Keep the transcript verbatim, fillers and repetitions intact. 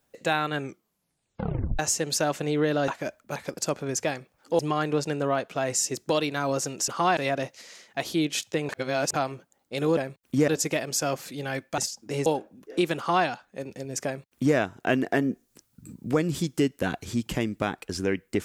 down and assess himself, and he realised back at, back at the top of his game. His mind wasn't in the right place. His body now wasn't high. He had a, a huge thing to come in order yeah. to get himself, you know, his, or even higher in, in this game. Yeah, and and when he did that, he came back as a very different